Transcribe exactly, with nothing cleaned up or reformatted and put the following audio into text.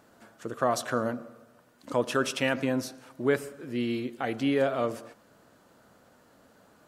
for the Cross Current called Church Champions, with the idea of